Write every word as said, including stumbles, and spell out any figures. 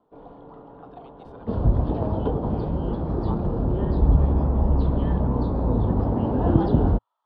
altrimenti sarebbe